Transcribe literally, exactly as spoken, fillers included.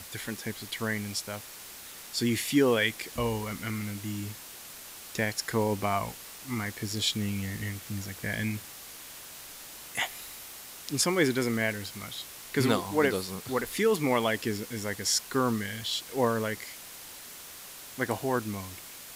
different types of terrain and stuff. So you feel like, oh, I'm, I'm going to be tactical about my positioning and, and things like that. And in some ways, it doesn't matter as much. Because no, what it, it doesn't. What it feels more like is is like a skirmish or like like a horde mode.